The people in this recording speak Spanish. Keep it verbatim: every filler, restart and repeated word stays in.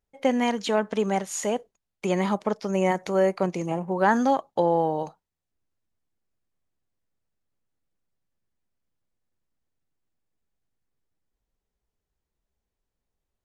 tener yo el primer set, ¿tienes oportunidad tú de continuar jugando o...